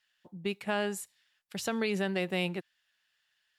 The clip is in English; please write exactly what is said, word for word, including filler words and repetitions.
because for some reason they think